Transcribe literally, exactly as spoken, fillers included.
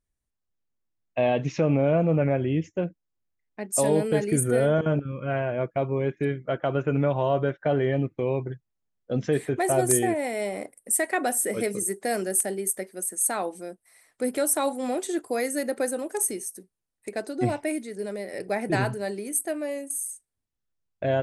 É, adicionando na minha lista, ou Adicionando na lista. pesquisando, é, eu acabo esse acaba sendo meu hobby, é ficar lendo sobre. Eu não sei se você Mas sabe, você, você acaba se- pode falar. revisitando essa lista que você salva? Porque eu salvo um monte de coisa e depois eu nunca assisto. Fica tudo lá perdido, na minha- guardado Sim. na lista, mas.